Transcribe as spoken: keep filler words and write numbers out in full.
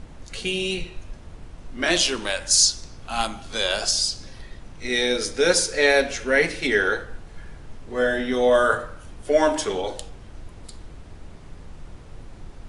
key measurements on this is this edge right here, where your form tool